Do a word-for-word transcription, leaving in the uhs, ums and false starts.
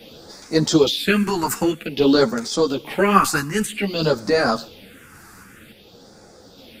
into a symbol of hope and deliverance. So the cross, an instrument of death,